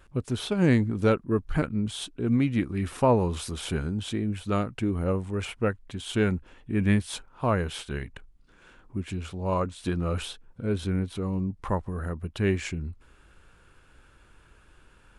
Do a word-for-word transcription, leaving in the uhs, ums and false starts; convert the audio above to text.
But the saying that repentance immediately follows the sin seems not to have respect to sin in its highest state, which is lodged in us as in its own proper habitation.